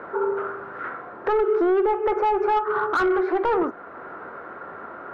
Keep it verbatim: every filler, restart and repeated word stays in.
তুমি কি দেখতে চাইছো আমি তো সেটাই